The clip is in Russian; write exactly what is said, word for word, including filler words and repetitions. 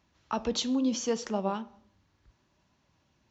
а почему не все слова